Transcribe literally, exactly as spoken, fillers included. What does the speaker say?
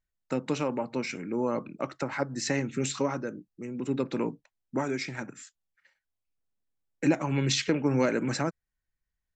تلتاشر اربعتاشر اللي هو اكتر حد ساهم في نسخه واحده من بطوله ابطال اوروبا، واحد وعشرين هدف. لا هم مش كام جون، هو مساهمات